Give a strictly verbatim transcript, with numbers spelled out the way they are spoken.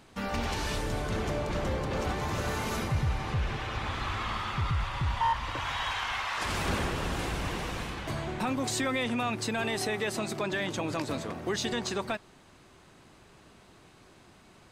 한국 수영의 희망 지난해 세계 선수권자인 정우성 선수. 올 시즌 지독한